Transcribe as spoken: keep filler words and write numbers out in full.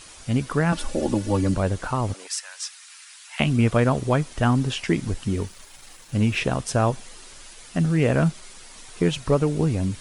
and he grabs hold of William by the collar and he says, "Hang me if I don't wipe down the street with you." And he shouts out, "Henrietta, here's Brother William